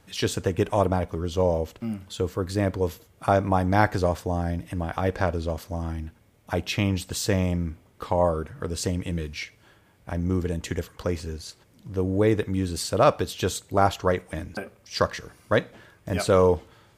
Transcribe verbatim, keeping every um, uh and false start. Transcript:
It's just that they get automatically resolved. Mm. So, for example, if I, my Mac is offline and my iPad is offline, I change the same card or the same image. I move it in two different places. The way that Muse is set up, it's just last write win structure, right? And yep. so